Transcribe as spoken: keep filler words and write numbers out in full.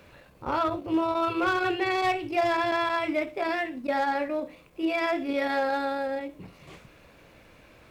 أضمم مرجال ترجل في أجيال